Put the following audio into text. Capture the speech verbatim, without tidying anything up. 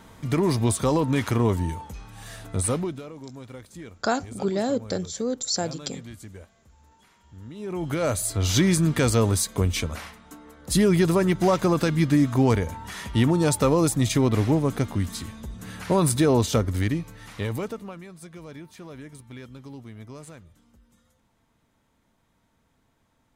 дружбу с холодной кровью. Забудь дорогу в мой трактир. Как гуляют, танцуют в садике. Мир угас, жизнь казалась кончена. Тил едва не плакал от обиды и горя. Ему не оставалось ничего другого, как уйти. Он сделал шаг к двери, и в этот момент заговорил человек с бледно-голубыми глазами.